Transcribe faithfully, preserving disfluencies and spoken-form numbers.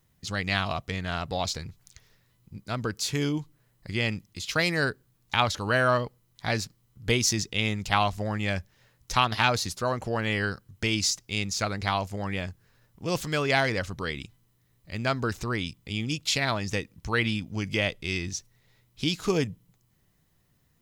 right now up in uh, Boston. Number two, again, his trainer, Alex Guerrero, has bases in California. Tom House, his throwing coordinator, based in Southern California. A little familiarity there for Brady. And number three, a unique challenge that Brady would get is he could